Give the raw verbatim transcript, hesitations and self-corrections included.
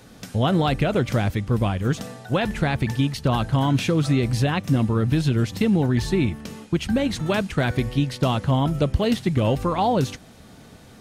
Well, unlike other traffic providers, Web Traffic Geeks dot com shows the exact number of visitors Tim will receive, which makes Web Traffic Geeks dot com the place to go for all his traffic.